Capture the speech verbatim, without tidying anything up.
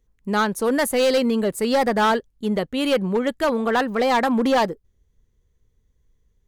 நான் சொன்ன செயலை நீங்கள் செய்யாததால் இந்த பீரியட் முழுக்க உங்களால் விளையாட முடியாது.